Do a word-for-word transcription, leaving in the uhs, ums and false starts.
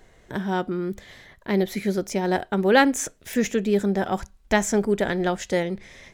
haben eine psychosoziale Ambulanz für Studierende. Auch das sind gute Anlaufstellen.